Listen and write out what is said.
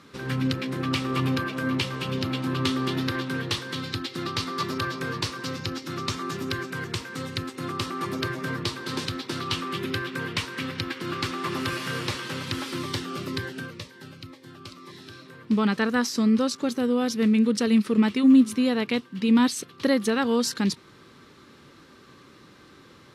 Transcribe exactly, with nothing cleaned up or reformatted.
Bona tarda, són dos quarts de dues. Benvinguts a l'informatiu migdia d'aquest dimarts tretze d'agost, que ens